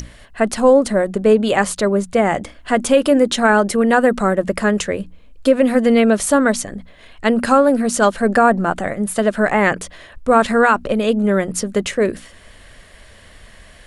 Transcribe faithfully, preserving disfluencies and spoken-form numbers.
had told her the baby Esther was dead, had taken the child to another part of the country, given her the name of Summerson, and calling herself her godmother instead of her aunt, brought her up in ignorance of the truth.